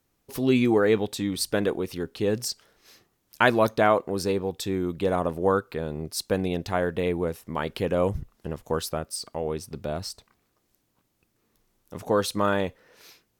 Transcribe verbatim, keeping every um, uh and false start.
Hopefully you were able to spend it with your kids. I lucked out and was able to get out of work and spend the entire day with my kiddo. And of course, that's always the best. Of course, my